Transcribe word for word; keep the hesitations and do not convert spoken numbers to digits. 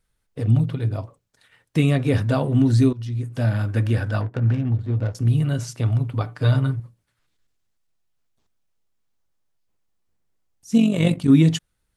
É muito legal. Tem a Gerdau, o Museu de- da, da Gerdau também, Museu das Minas, que é muito bacana. Sim, é que eu ia te